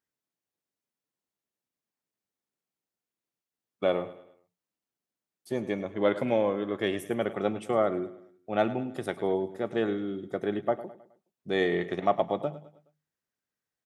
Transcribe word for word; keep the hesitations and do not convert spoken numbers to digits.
Claro. Sí, entiendo. Igual como lo que dijiste me recuerda mucho al un álbum que sacó Catriel, Catriel y Paco, de, que se llama Papota.